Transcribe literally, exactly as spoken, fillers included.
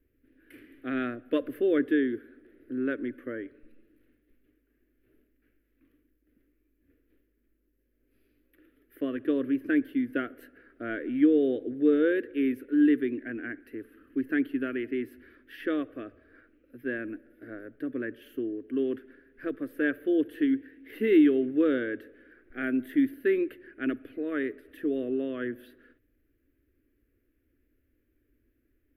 Uh, but before I do, let me pray. Father God, we thank you that uh, your word is living and active. We thank you that it is sharper than a double-edged sword. Lord, help us therefore to hear your word and to think and apply it to our lives